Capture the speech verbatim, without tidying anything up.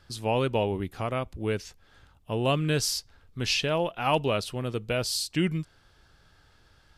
volleyball, where we caught up with alumnus Michelle Alblas, one of the best students